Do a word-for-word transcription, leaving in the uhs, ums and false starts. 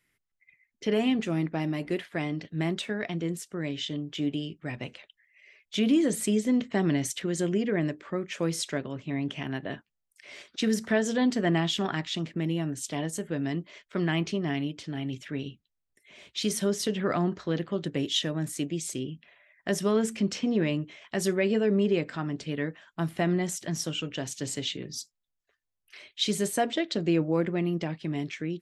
Today, I'm joined by my good friend, mentor, and inspiration, Judy Rebick. Judy is a seasoned feminist who is a leader in the pro-choice struggle here in Canada. She was president of the National Action Committee on the Status of Women from nineteen ninety to ninety-three. She's hosted her own political debate show on C B C, as well as continuing as a regular media commentator on feminist and social justice issues. She's the subject of the award-winning documentary